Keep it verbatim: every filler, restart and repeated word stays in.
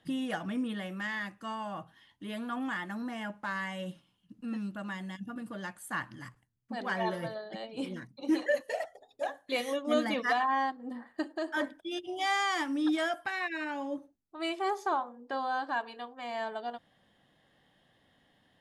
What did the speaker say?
พี่เหรอไม่มีอะไรมากก็เลี้ยงน้องหมาน้องแมวไปอืมประมาณนั้นเพราะเป็นคนรักสัตว์ล่ะทุเหมือนกวันเลยกันเลย เป็นหลัก เลี้ยง เป็นลูกๆอยู่บ้าอะไรคะน เอาจริงอ่ะมีเยอะเปล่ามีแค่สองตัวค่ะมีน้องแมวแล้วก็น้อง